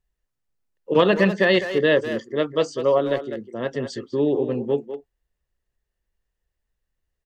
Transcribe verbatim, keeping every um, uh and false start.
ولا كان في اي اختلاف. الاختلاف بس اللي هو قال لك الامتحانات ام سي كيو اوبن بوك.